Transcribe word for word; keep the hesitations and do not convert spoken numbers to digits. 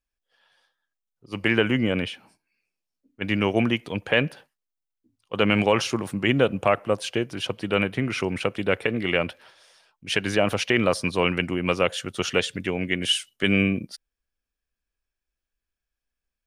So Bilder lügen ja nicht. Wenn die nur rumliegt und pennt oder mit dem Rollstuhl auf dem Behindertenparkplatz steht, ich habe die da nicht hingeschoben, ich habe die da kennengelernt. Und ich hätte sie einfach stehen lassen sollen, wenn du immer sagst, ich würde so schlecht mit dir umgehen. Ich bin